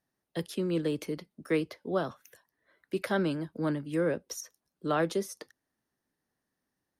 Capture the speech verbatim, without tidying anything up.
accumulated great wealth, becoming one of Europe's largest